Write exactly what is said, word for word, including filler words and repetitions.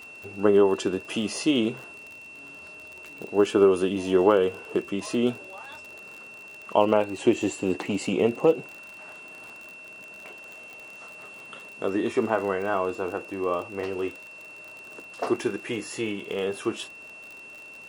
bring it over to the P C. I wish there was an easier way. Hit P C. Automatically switches to the P C input. Now the issue I'm having right now is I have to uh, manually go to the P C and switch